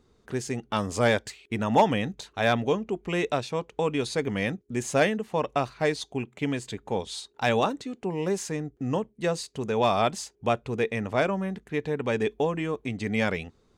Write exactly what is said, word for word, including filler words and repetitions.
increasing anxiety. In a moment, I am going to play a short audio segment designed for a high school chemistry course. I want you to listen not just to the words, but to the environment created by the audio engineering.